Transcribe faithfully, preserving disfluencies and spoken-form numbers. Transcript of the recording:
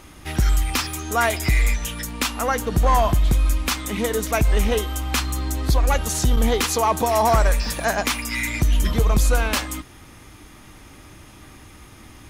Like, I like the ball, and haters like to hate. So I like to see them hate, so I ball harder. You get what I'm saying?